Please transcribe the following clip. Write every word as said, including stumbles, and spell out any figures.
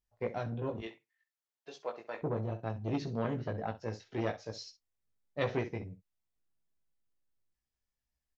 Pakai Android, itu Spotify kebanyakan. Jadi semuanya bisa diakses, free access, everything.